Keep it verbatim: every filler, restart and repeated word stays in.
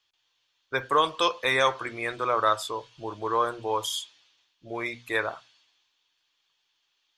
De pronto ella, oprimiendo el abrazo, murmuró en voz muy queda: